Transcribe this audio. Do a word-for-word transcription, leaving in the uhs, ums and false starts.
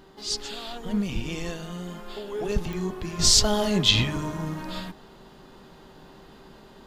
I'm here with you, beside you.